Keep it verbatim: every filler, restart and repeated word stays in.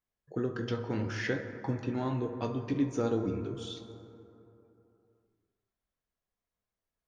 Quello che già conosce, continuando ad utilizzare Windows.